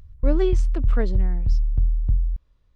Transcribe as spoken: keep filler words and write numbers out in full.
Release the prisoners.